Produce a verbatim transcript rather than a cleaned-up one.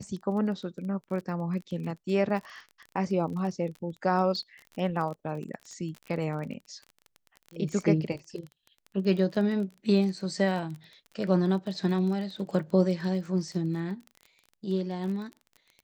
así como nosotros nos portamos aquí en la tierra, así vamos a ser juzgados en la otra vida. Sí, creo en eso. ¿Y Y tú qué sí, crees? sí. Porque yo también pienso, o sea, que cuando una persona muere, su cuerpo deja de funcionar y el alma